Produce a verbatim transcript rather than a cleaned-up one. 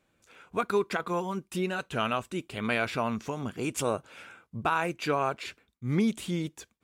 Wacko Jacko und Tina Turner, auf die kennen wir ja schon vom Rätsel. By George, Meat Heat,